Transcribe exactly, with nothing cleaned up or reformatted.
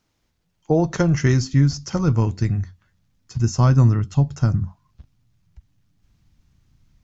All countries use televoting to decide on their top ten.